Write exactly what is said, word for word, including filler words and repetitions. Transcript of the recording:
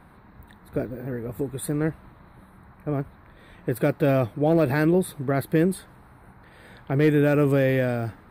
It's got, there we go, focus in there. Come on. It's got the walnut handles, brass pins. I made it out of a uh,